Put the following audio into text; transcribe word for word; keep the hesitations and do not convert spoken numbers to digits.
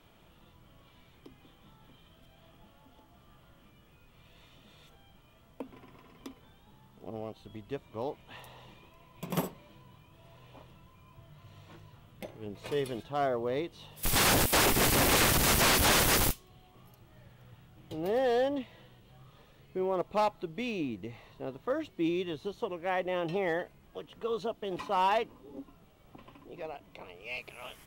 One wants to be difficult. I've been saving tire weights. And then we want to pop the bead. Now the first bead is this little guy down here, which goes up inside. You gotta kind of yank on it.